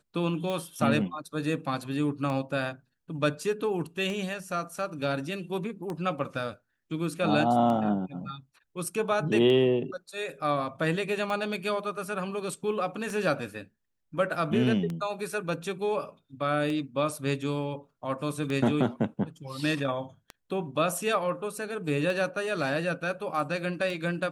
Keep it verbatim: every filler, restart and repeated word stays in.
तो उनको साढ़े हम्म पाँच बजे पाँच बजे उठना होता है। तो बच्चे तो उठते ही हैं, साथ साथ गार्जियन को भी उठना पड़ता है, क्योंकि उसका लंच तैयार हाँ करना। उसके बाद देखो ये बच्चे, आ, पहले के जमाने में क्या होता था सर, हम लोग स्कूल अपने से जाते थे। बट अभी का हम्म देखता हूँ कि सर बच्चे को बाई बस भेजो, ऑटो से भेजो, या छोड़ने जाओ। तो बस या ऑटो से अगर भेजा जाता है या लाया जाता है तो आधा घंटा एक घंटा